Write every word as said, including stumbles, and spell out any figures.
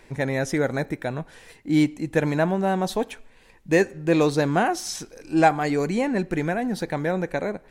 ingeniería cibernética, ¿no? Y, y terminamos nada más ocho. De, de los demás, la mayoría en el primer año se cambiaron de carrera.